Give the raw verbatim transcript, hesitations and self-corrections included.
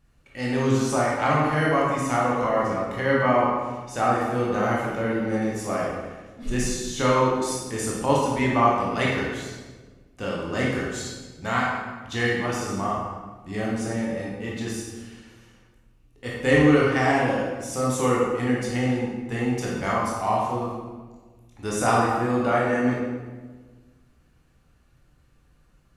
And it was just like, I don't care about these title cards. I don't care about Sally Field dying for thirty minutes. Like, this show is supposed to be about the Lakers. The Lakers, not Jerry West's mom. You know what I'm saying? And it just, if they would have had a, some sort of entertaining thing to bounce off of the Sally Field dynamic,